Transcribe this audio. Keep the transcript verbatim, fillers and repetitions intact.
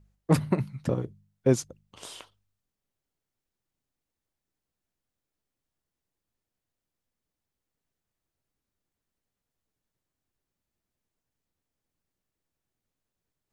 طيب اسأل.